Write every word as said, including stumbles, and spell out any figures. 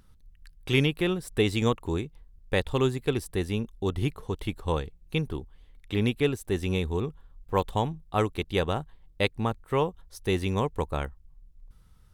Clinical ষ্টেজিঙতকৈ pathological staging অধিক সঠিক হয়, কিন্তু ক্লিনিকেল ষ্টেজিঙেই হ'ল প্ৰথম আৰু কেতিয়াবা একমাত্ৰ ষ্টেজিঙৰ প্ৰকাৰ।